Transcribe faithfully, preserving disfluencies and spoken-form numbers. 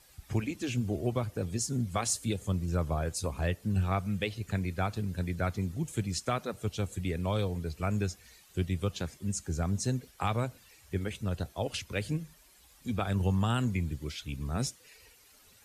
politischen Beobachter wissen, was wir von dieser Wahl zu halten haben, welche Kandidatinnen und Kandidaten gut für die Start-up-Wirtschaft, für die Erneuerung des Landes, für die Wirtschaft insgesamt sind. Aber wir möchten heute auch sprechen über einen Roman, den du geschrieben hast.